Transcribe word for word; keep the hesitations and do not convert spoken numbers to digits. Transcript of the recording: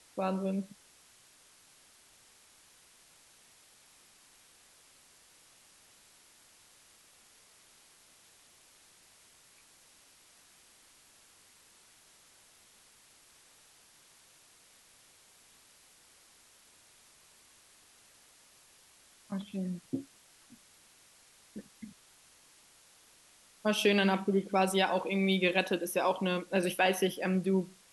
Wahnsinn. Oh, schön. War schön, dann habt ihr die quasi ja auch irgendwie gerettet. Ist ja auch eine, also ich weiß nicht, ähm, du